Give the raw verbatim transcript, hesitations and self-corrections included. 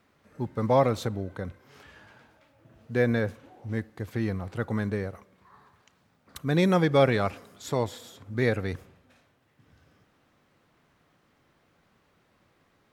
Uppenbarelseboken. Den är mycket fin att rekommendera. Men innan vi börjar så ber vi.